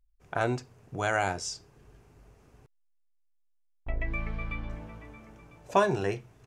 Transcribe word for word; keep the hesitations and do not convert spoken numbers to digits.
and whereas. Finally,